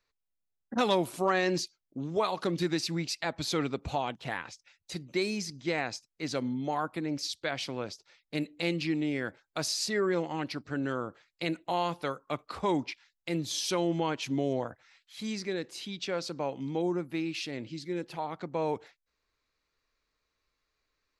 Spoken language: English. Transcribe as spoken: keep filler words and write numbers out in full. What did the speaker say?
Hello, friends. Welcome to this week's episode of the podcast. Today's guest is a marketing specialist, an engineer, a serial entrepreneur, an author, a coach, and so much more. He's going to teach us about motivation. He's going to talk about